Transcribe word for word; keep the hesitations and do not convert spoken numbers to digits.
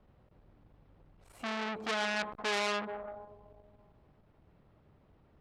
新加坡